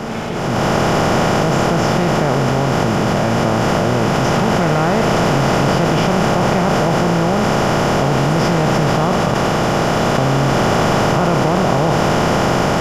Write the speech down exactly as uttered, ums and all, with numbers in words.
Das, das fehlt bei Union, finde ich einfach. Also, das tut mir leid. Ich hätte schon Bock gehabt auf Union, aber die müssen jetzt den Start. Ähm, Paderborn auch.